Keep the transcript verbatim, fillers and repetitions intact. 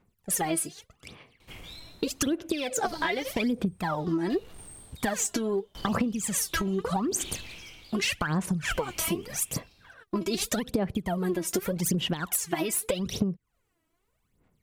Das weiß ich. Ich drücke dir jetzt auf alle Fälle die Daumen, dass du auch in dieses Tun kommst und Spaß am Sport findest. Und ich drücke dir auch die Daumen, dass du von diesem Schwarz-Weiß-Denken